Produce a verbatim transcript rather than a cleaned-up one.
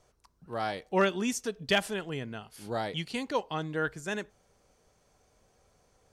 Right. Or at least definitely enough. Right. You can't go under because then it